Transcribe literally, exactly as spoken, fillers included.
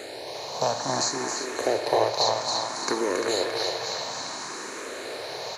all parts, all parts, the works.